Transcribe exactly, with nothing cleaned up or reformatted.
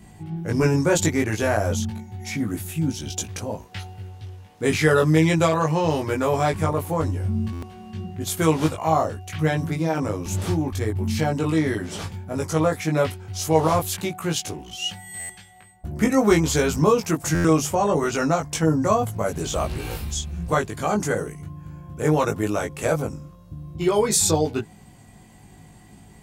And when investigators ask, she refuses to talk. They share a million-dollar home in Ojai, California. It's filled with art, grand pianos, pool tables, chandeliers, and a collection of Swarovski crystals. Peter Wing says most of Trudeau's followers are not turned off by this opulence. Quite the contrary. They want to be like Kevin. He always sold the